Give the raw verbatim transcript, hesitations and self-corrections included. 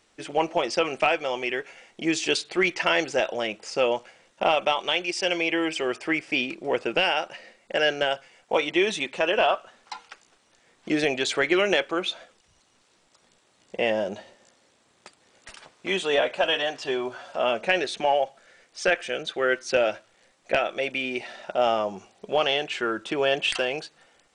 one point seven five millimeter, use just three times that length. So uh, about ninety centimeters or three feet worth of that. And then uh, what you do is you cut it up using just regular nippers. And usually I cut it into uh, kind of small sections where it's uh, got maybe um, one inch or two inch things.